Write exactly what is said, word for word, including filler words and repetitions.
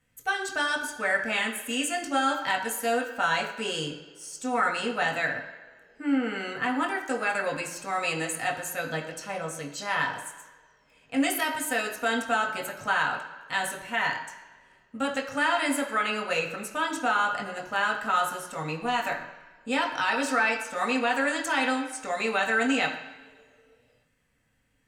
SpongeBob SquarePants Season twelve, Episode five B, Stormy Weather. Hmm, I wonder if the weather will be stormy in this episode like the title suggests. In this episode, SpongeBob gets a cloud as a pet. But the cloud ends up running away from SpongeBob, and then the cloud causes stormy weather. Yep, I was right. Stormy weather in the title, stormy weather in the episode.